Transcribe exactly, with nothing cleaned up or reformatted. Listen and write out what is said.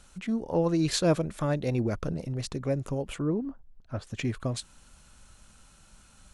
"Did you or the servant find any weapon in Mister Glenthorpe's room?" asked the Chief Constable.